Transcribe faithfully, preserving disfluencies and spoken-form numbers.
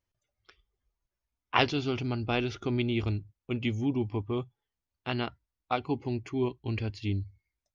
Also sollte man beides kombinieren und die Voodoo-Puppe einer Akupunktur unterziehen.